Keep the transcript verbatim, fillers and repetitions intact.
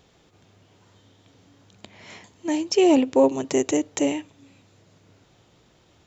найди альбомы ддт